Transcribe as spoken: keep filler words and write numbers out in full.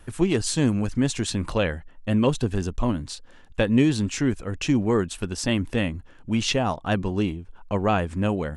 If we assume with Mister Sinclair, and most of his opponents, that news and truth are two words for the same thing, we shall, I believe, arrive nowhere.